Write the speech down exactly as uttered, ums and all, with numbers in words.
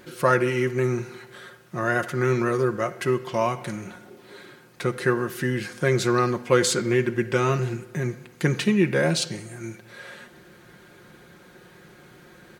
Friday evening, or afternoon rather, about two o'clock, and took care of a few things around the place that needed to be done, and, and continued asking. And